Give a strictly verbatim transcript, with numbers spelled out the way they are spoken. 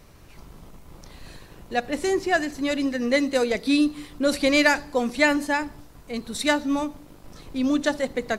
La presencia del señor Intendente hoy aquí nos genera confianza, entusiasmo y muchas expectativas.